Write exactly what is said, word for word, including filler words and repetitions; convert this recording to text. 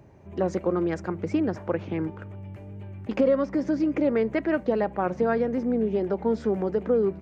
las economías campesinas, por ejemplo. Y queremos que esto se incremente, pero que a la par se vayan disminuyendo consumos de productos